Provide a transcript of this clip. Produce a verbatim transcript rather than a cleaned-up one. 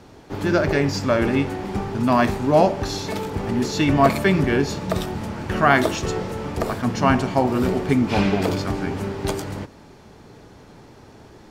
Do that again slowly. The knife rocks and you see my fingers are crouched like I'm trying to hold a little ping pong ball or something.